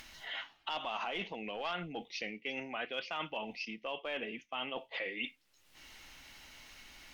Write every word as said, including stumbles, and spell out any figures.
阿爸喺銅鑼灣木城徑買咗三磅士多啤梨返屋企。